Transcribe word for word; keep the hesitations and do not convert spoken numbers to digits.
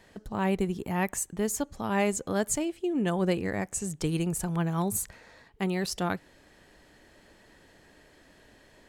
apply to the ex. This applies, let's say if you know that your ex is dating someone else and you're stalking